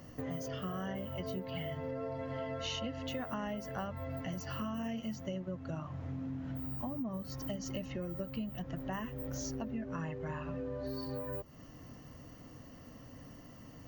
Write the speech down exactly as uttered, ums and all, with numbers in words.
as high as you can. Shift your eyes up as high as they will go, almost as if you're looking at the backs of your eyebrows.